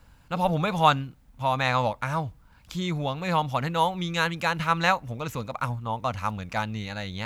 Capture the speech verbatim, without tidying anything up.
แล้วพอผมไม่ผ่อนพ่อแม่เขาบอกอ้าวขี้หวงไม่ยอมผ่อนให้น้องมีงานมีการทำแล้วผมก็เลยสวนกับอ้าวน้องก็ทำเหมือนกันนี่อะไรอย่างเงี้ย